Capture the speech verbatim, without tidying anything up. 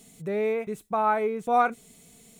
They despise for